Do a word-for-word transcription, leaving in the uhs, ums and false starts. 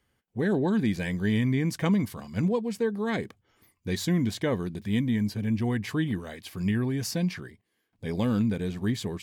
Where were these angry Indians coming from, and what was their gripe? They soon discovered that the Indians had enjoyed treaty rights for nearly a century. They learned that as resources